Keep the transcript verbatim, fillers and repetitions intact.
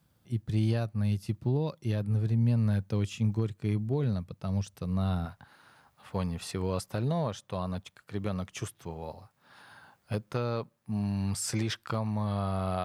и приятно, и тепло, и одновременно это очень горько и больно, потому что на фоне всего остального, что она как ребенок чувствовала, это м, слишком